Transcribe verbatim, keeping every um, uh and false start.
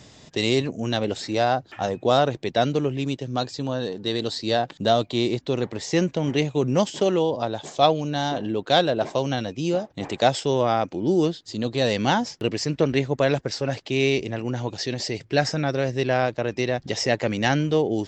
tener una velocidad adecuada respetando los límites máximos de, de velocidad, dado que esto representa un riesgo no solo a la fauna local, a la fauna nativa, en este caso a pudúes, sino que además representa un riesgo para las personas que en algunas ocasiones se desplazan a través de la carretera, ya sea caminando o